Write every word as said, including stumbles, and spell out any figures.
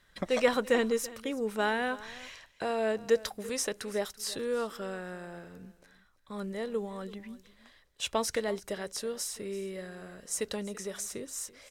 de garder un esprit ouvert, euh, de trouver cette ouverture euh, en elle ou en lui. Je pense que la littérature, c'est, euh, c'est un exercice